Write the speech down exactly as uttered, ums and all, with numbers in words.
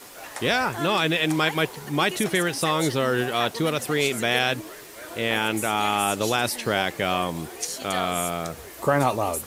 Yeah, no, and, and my, my my two favorite songs are uh, Two Out of Three Ain't Bad, and uh, the last track, um, uh, Crying Out Loud.